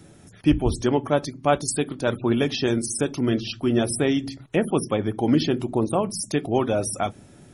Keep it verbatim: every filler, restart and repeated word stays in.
People's Democratic Party Secretary for Elections, Settlement Shikwinya, said efforts by the Commission to consult stakeholders are